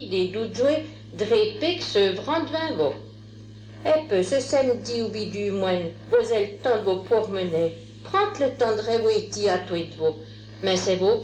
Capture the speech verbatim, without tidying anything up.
Li duġoj drepek sevran dvingo. Et peu ce samedi ou bidu moine, vous avez le temps de vos porte-monnaie. Prends le temps de réouïti à tout et vous. Mais c'est vous